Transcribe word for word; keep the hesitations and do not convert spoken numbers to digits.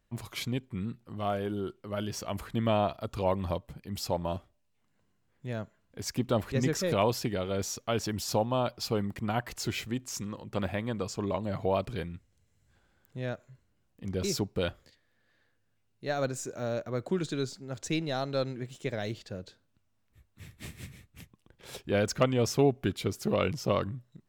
einfach geschnitten, weil, weil ich es einfach nicht mehr ertragen habe im Sommer. Ja. Es gibt einfach ja, nichts okay. Grausigeres, als im Sommer so im Knack zu schwitzen und dann hängen da so lange Haare drin. Ja. In der e. Suppe. Ja, aber das, äh, aber cool, dass dir das nach zehn Jahren dann wirklich gereicht hat. Ja, jetzt kann ich ja so Bitches zu allen sagen.